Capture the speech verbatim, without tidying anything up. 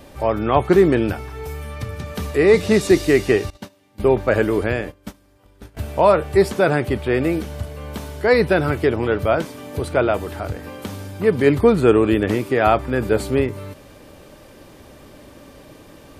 और नौकरी मिलना एक ही सिक्के के दो पहलू हैं। और इस तरह की ट्रेनिंग कई तरह के हुनरबाज उसका लाभ उठा रहे हैं। ये बिल्कुल जरूरी नहीं कि आपने दसवीं